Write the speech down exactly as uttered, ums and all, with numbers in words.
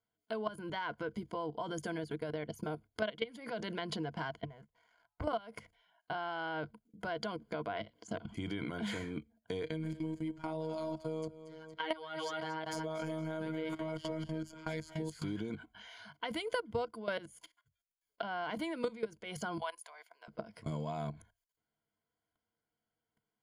it wasn't that, but people, all those donors would go there to smoke. But James Franco did mention the path in his book, uh, but don't go by it. So he didn't mention it in his movie Palo Alto. I don't want to watch that. About him having a crush on his high school student. I think the book was, uh, I think the movie was based on one story from the book. Oh, wow.